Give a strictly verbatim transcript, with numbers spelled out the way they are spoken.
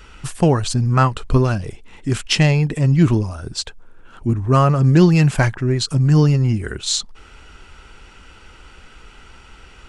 Force in Mount Pelée, if chained and utilized, would run a million factories a million years.